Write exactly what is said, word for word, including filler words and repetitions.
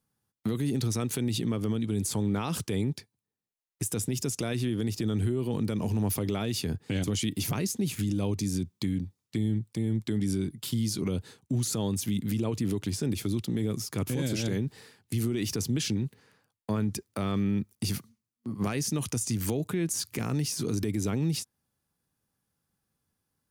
wirklich interessant finde ich immer, wenn man über den Song nachdenkt, ist das nicht das Gleiche, wie wenn ich den dann höre und dann auch nochmal vergleiche. Ja. Zum Beispiel, ich weiß nicht, wie laut diese Düm, Düm, Düm, Düm, diese Keys oder U-Sounds, wie, wie laut die wirklich sind. Ich versuchte mir das gerade vorzustellen, ja, ja. wie würde ich das mischen. Und ähm, ich weiß noch, dass die Vocals gar nicht so, also der Gesang nicht